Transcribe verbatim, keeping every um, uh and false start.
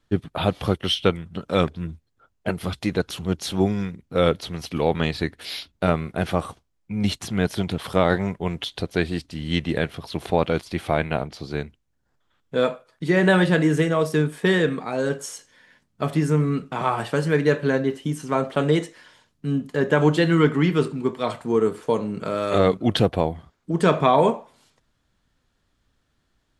hat praktisch dann ähm, einfach die dazu gezwungen, äh, zumindest lawmäßig, ähm, einfach nichts mehr zu hinterfragen und tatsächlich die Jedi einfach sofort als die Feinde anzusehen. Ja. Ich erinnere mich an die Szene aus dem Film, als auf diesem, ah, ich weiß nicht mehr, wie der Planet hieß, es war ein Planet, und, äh, da wo General Grievous umgebracht wurde von Äh, ähm, Utapau. Utapau.